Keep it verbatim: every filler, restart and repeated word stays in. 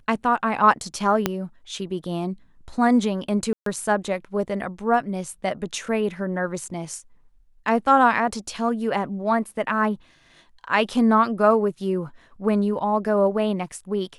"I thought I ought to tell you," she began, plunging into her subject with an abruptness that betrayed her nervousness. "I thought I ought to tell you at once that I... I cannot go with you when you all go away next week.